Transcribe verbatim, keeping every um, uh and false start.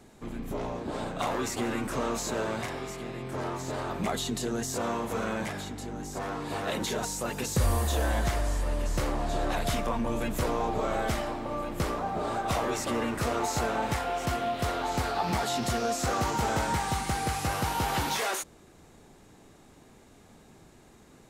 Always getting closer, marching till it's over. And just like a soldier, I keep on moving forward. Always getting closer, I'm marching till it's over. Just